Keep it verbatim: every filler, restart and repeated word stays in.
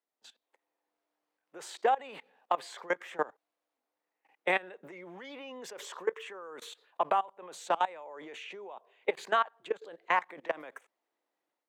The study of Scripture and the readings of Scriptures about the Messiah or Yeshua, it's not just an academic thing.